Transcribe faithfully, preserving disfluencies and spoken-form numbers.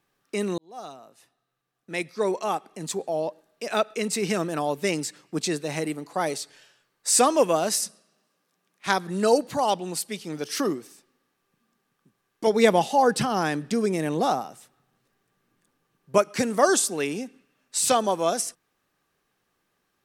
in love may grow up into all up into him in all things, which is the head, even Christ. Some of us have no problem speaking the truth, but we have a hard time doing it in love. But conversely, some of us